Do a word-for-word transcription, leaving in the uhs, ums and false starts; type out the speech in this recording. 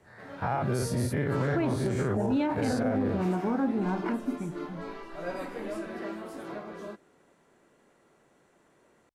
Questo tuttavia era dovuto al lavoro di un altro architetto.